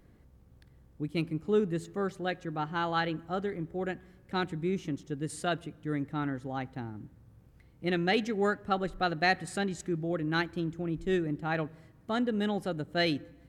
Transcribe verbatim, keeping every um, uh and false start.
We can conclude this first lecture by highlighting other important contributions to this subject during Conner's lifetime. In a major work published by the Baptist Sunday School Board in nineteen twenty-two entitled Fundamentals of the Faith,